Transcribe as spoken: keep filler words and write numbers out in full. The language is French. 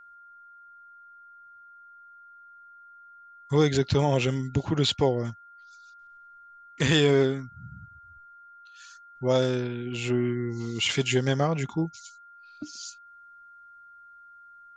Ouais, exactement. J'aime beaucoup le sport. Ouais. Et euh, ouais, je, je fais du M M A du coup.